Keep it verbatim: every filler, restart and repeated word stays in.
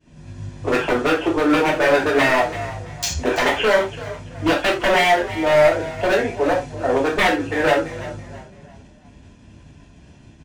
resolver su problema a través de la desconexión y afecta la, la, el sector agrícola, agropecuario en general,